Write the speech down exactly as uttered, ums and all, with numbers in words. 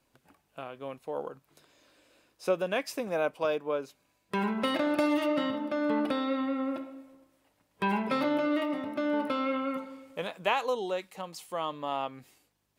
uh, going forward. So the next thing that I played was and that little lick comes from um,